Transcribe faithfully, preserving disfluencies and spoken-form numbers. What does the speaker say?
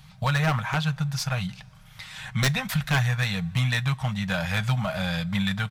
ولا يعمل حاجة ضد إسرائيل. مادام في الكا هذايا بين لي دو كانديدا هذوما بين لي دو